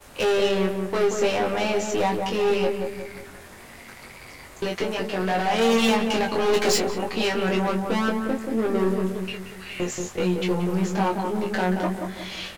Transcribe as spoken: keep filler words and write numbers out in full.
eh, pues ella me decía que le tenía que hablar a ella, que la comunicación como que ya no era igual que antes, pues, eh, yo me estaba comunicando